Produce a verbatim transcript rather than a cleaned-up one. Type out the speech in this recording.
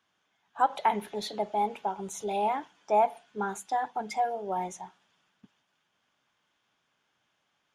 Haupteinflüsse der Band waren Slayer, Death, Master und Terrorizer.